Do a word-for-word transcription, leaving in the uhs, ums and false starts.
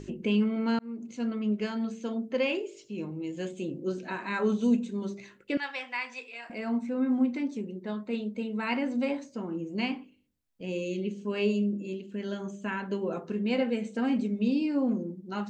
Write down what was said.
Tem uma, se eu não me engano, são três filmes, assim, os, a- a- os últimos, porque na verdade é, é um filme muito antigo, então tem, tem várias versões, né? É, ele foi, ele foi lançado, a primeira versão é de mil novecentos